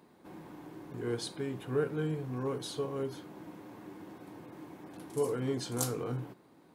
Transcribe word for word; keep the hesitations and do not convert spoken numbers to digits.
U S B correctly on the right side. Got an Ethernet outlet.